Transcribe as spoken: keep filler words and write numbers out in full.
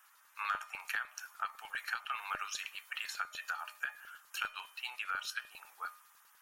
Martin Kemp ha pubblicato numerosi libri e saggi d'arte tradotti in diverse lingue.